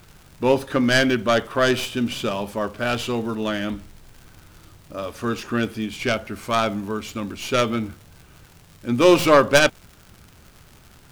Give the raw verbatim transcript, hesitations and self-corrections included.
both commanded by Christ himself, our Passover lamb, uh, First Corinthians chapter five and verse number seven. And those are baptized.